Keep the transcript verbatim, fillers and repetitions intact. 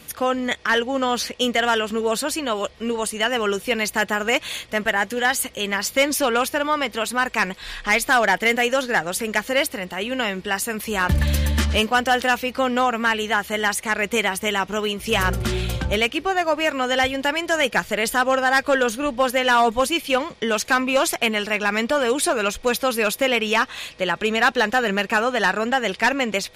con algunos intervalos nubosos y nubosidad de evolución esta tarde. Temperaturas en ascenso. Los termómetros marcan a esta hora treinta y dos grados en Cáceres, treinta y uno en Plasencia. En cuanto al tráfico, normalidad en las carreteras de la provincia. El equipo de gobierno del Ayuntamiento de Cáceres abordará con los grupos de la oposición los cambios en el reglamento de uso de los puestos de hostelería de la primera planta del mercado de la Ronda del Carmen, después